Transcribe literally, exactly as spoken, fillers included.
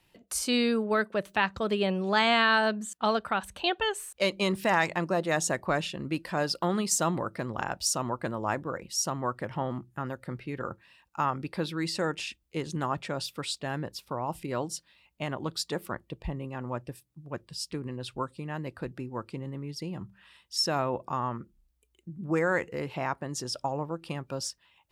to work with faculty in labs all across campus? In, in fact, I'm glad you asked that question because only some work in labs, some work in the library, some work at home on their computer um, because research is not just for STEM, it's for all fields, and it looks different depending on what the what the student is working on. They could be working in a museum. So um, where it, it happens is all over campus.